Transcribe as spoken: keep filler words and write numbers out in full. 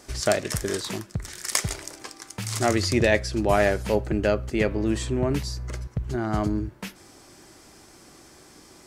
Excited for this one. Obviously the X and Y, I've opened up the Evolution ones. Um,